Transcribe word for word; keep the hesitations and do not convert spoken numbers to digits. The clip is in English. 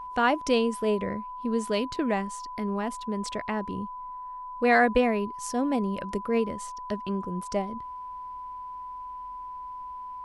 Five days later, he was laid to rest in Westminster Abbey, where are buried so many of the greatest of England's dead.